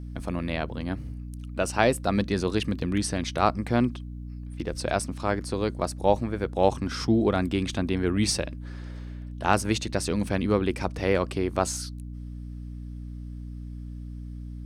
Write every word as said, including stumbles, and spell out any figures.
einfach nur näher bringe. Das heißt, damit ihr so richtig mit dem Resellen starten könnt, wieder zur ersten Frage zurück, was brauchen wir? Wir brauchen einen Schuh oder einen Gegenstand, den wir resellen. Da ist wichtig, dass ihr ungefähr einen Überblick habt, hey, okay, was